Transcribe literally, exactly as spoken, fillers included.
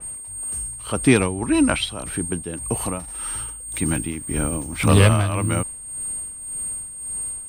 خطيرة، ورينا ايش صار في بلدان أخرى كما ليبيا وإن شاء الله